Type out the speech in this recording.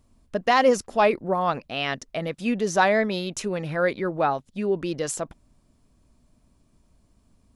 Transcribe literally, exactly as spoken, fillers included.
But that is quite wrong, aunt, and if you desire me to inherit your wealth, you will be disappointed.